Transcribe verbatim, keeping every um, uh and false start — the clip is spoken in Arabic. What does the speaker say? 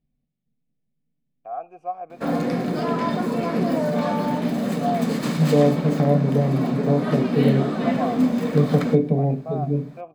عندي صاحب اسمه ياسر. الله يعطيك العافية. لا، طبعا. طبعا.